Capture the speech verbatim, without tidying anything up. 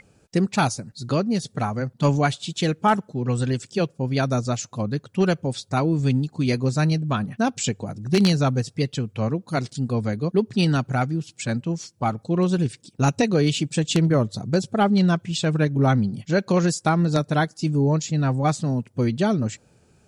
Tymczasem, zgodnie z prawem, to właściciel parku rozrywki odpowiada za szkody, które powstały w wyniku jego zaniedbania. Na przykład, gdy nie zabezpieczył toru kartingowego lub nie naprawił sprzętu w parku rozrywki. Dlatego jeśli przedsiębiorca bezprawnie napisze w regulaminie, że korzystamy z atrakcji wyłącznie na własną odpowiedzialność,